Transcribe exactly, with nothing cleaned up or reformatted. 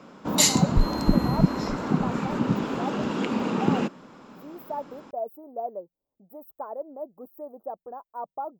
ਵੀ ਸਾਡੇ ਪੈਸੇ ਲੈ ਲਏ, ਜਿਸ ਕਾਰਨ ਮੈਂ ਗੁੱਸੇ ਵਿੱਚ ਆਪਣਾ ਆਪਾ